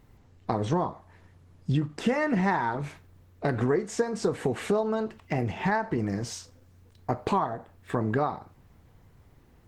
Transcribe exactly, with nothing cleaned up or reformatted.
I was wrong. You can have a great sense of fulfillment and happiness apart from God.